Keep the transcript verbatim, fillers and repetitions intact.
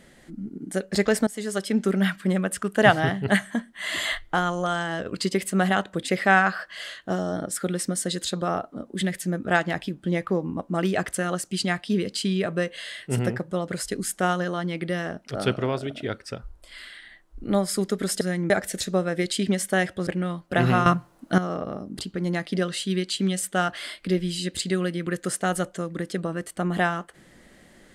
Řekli jsme si, že zatím turné po Německu teda ne, ale určitě chceme hrát po Čechách. Shodli jsme se, že třeba už nechceme hrát nějaký úplně jako malý akce, ale spíš nějaký větší, aby se mm-hmm. ta kapela prostě ustálila někde. A co je pro vás větší akce? No, jsou to prostě akce třeba ve větších městech, Plzeň, Praha, mm-hmm. uh, případně nějaký další větší města, kde víš, že přijdou lidi, bude to stát za to, bude tě bavit tam hrát.